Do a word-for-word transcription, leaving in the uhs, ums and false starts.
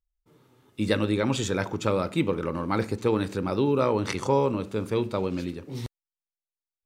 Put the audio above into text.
Y ya no digamos si se la ha escuchado de aquí, porque lo normal es que esté o en Extremadura, o en Gijón, o esté en Ceuta, o en Melilla.